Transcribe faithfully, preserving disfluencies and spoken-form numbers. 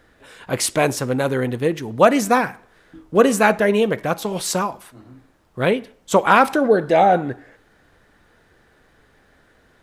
expense of another individual. What is that? What is that dynamic? That's all self, mm-hmm. right? So after we're done